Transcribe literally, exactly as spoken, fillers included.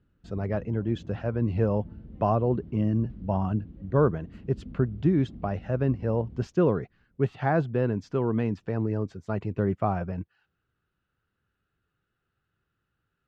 And I got introduced to Heaven Hill bottled in bond bourbon. It's produced by Heaven Hill Distillery, which has been and still remains family owned since nineteen thirty-five. And